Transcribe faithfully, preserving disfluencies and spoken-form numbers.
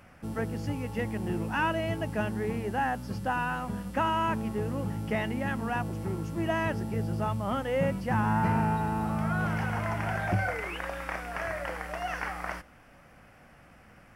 Fricassee, a chicken noodle, out in the country, that's the style. Cocky doodle, candy yam or apple strudel, sweet as the kisses on my honey child.